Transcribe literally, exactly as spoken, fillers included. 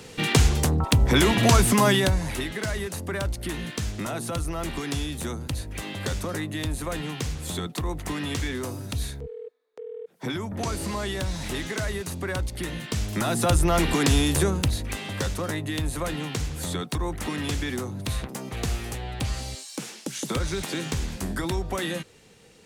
Любовь моя играет в прятки, на сознанку не идет. Который день звоню, все трубку не берет. Любовь моя играет в прятки, на сознанку не идет. Который день звоню, все трубку не берет. Что же ты, глупая?